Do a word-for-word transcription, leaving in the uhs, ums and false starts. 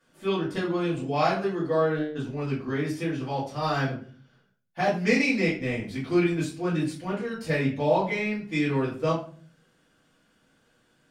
fielder Ted Williams, widely regarded as one of the greatest hitters of all time, had many nicknames, including the Splendid Splinter, Teddy Ballgame, Theodore the Thump.